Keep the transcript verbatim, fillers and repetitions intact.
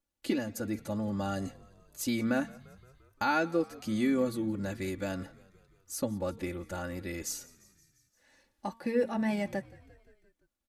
Kilencedik tanulmány. Címe: Áldott ki jő az Úr nevében. Szombat délutáni rész. A kő, amelyet a